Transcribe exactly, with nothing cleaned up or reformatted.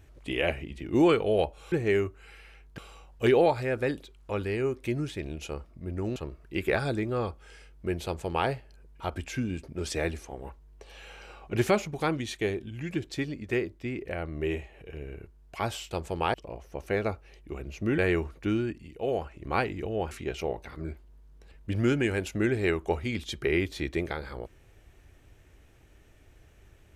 Det er i det øvrige år have. Og i år har jeg valgt at lave genudsendelser med nogen, som ikke er her længere, men som for mig har betydet noget særligt for mig. Og det første program, vi skal lytte til i dag, det er med øh, præst, som for mig og forfatter Johannes Møllehave, er jo døde i år, i maj i år, firs år gammel. Mit møde med Johannes Møllehave går helt tilbage til dengang han var